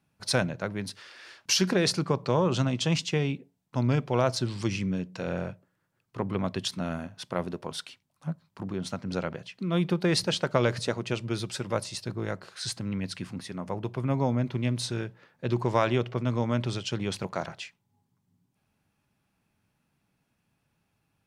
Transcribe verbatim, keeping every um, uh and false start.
ceny. Tak więc przykre jest tylko to, że najczęściej to my, Polacy, wwozimy te problematyczne sprawy do Polski, tak? Próbując na tym zarabiać. No i tutaj jest też taka lekcja, chociażby z obserwacji z tego, jak system niemiecki funkcjonował. Do pewnego momentu Niemcy edukowali, od pewnego momentu zaczęli ostro karać.